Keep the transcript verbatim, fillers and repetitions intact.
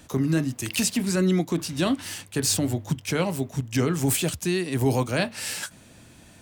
communalité. Qu'est-ce qui vous anime au quotidien ? Quels sont vos coups de cœur, vos coups de gueule, vos fiertés et vos regrets ?